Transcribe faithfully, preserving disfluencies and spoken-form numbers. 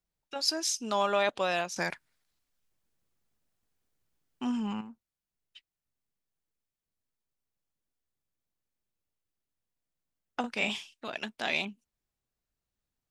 Entonces no lo voy a poder hacer. Ujú. Ok, bueno, está bien.